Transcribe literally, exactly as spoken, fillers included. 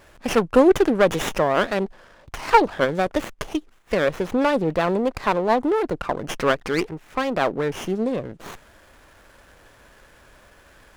I shall go to the registrar and tell her that this Kate Ferris is neither down in the catalogue nor the college directory, and find out where she lives."